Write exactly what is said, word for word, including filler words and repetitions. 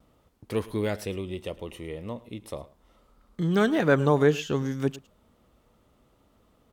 trošku viacej ľudí ťa počuje. No i co? No neviem, no vieš, veď